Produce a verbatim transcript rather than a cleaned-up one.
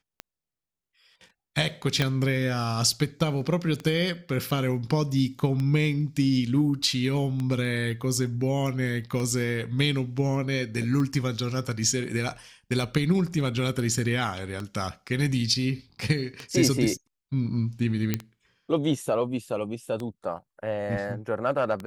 Eccoci Andrea, aspettavo proprio te per fare un po' di commenti, luci, ombre, cose buone, cose meno buone dell'ultima giornata di serie, della, della penultima giornata di Serie A in realtà. Che ne dici? Che sei Sì, sì, soddisfatto? Dimmi, dimmi. l'ho vissa, l'ho vissa, l'ho vissa tutta. È Mhm. giornata davvero